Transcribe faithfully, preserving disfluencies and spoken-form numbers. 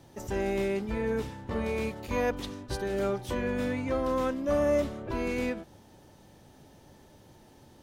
Within you we kept still to your name.